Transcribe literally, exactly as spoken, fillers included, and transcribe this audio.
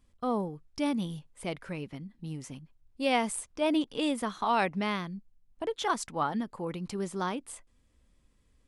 "Oh, Denny," said Craven, musing. "Yes, Denny is a hard man, but a just one according to his lights."